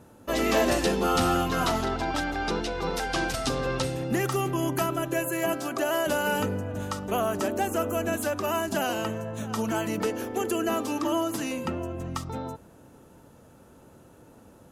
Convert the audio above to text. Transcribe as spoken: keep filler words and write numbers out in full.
Nikumbuka matezi ya kudala baja tezo kone sepanja kuna libe mtu nangu mozi